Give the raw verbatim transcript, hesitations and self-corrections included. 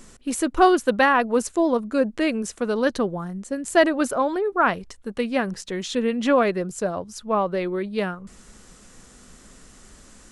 He supposed the bag was full of good things for the little ones and said it was only right that the youngsters should enjoy themselves while they were young.